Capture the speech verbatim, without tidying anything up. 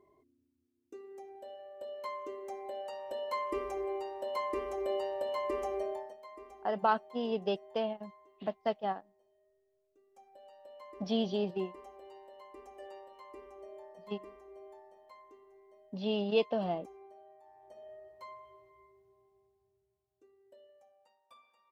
और बाकी देखते हैं बच्चा क्या। जी जी जी जी जी, ये तो है।